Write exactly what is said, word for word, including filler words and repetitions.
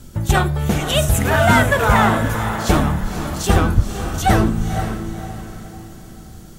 Jump, it's Clever Jump, jump, jump.